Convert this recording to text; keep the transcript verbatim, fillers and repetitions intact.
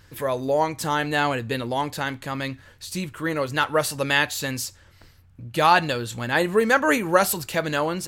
for a long time now. It had been a long time coming. Steve Corino has not wrestled a match since God knows when. I remember he wrestled Kevin Owens